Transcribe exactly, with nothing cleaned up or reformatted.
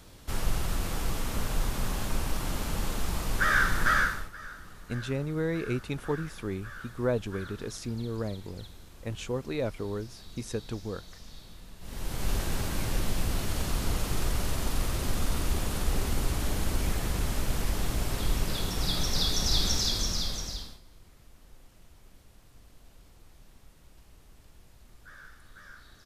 In January eighteen forty-three, he graduated as senior wrangler, and shortly afterwards, he set to work.